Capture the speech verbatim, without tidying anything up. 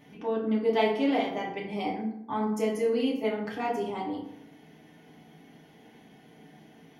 bod nhw gyda'i gilydd erbyn hyn, ond dydw i ddim yn credu hynny.